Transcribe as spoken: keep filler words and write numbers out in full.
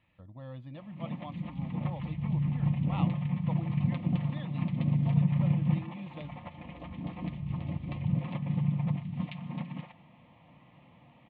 Whereas in Everybody Wants to Rule the World, they do appear as loud, but when you hear them clearly, it's only because they're being used as...